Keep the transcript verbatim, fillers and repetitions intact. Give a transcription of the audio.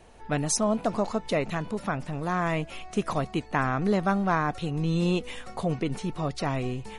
วรรณซ้อนต้องขอขอบใจท่านผู้ฟังทั้งหลายที่คอยติดตามและหวังว่าเพลงนี้คงเป็นที่พอใจ